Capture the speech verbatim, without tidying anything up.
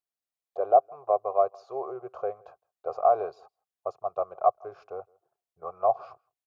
Der Lappen war bereits so ölgetränkt, dass alles, was man damit abwischte, nur noch